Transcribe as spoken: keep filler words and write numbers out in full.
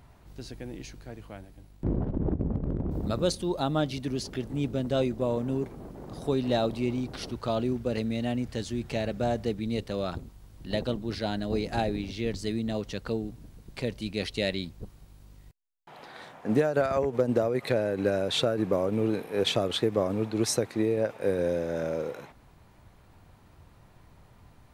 دەسەکەنە ئیش و کاری خۆیان دەکەن. مەبەست و ئاماجی دروستکردنی بەنداوی باوەنور خۆی لە ئاودێری کشتتوکاڵی و بەرهەمێنانی تەزووی کارەبا دەبینێتەوە لەگەڵ بژانەوەی ئاوی ژێر زەوی ناوچەکە و کەرتی گەشتیاری. دیارە ئەو بەنداوی کە لە شاری باوەنور شارشکەی باوەنور دروست دەکرێ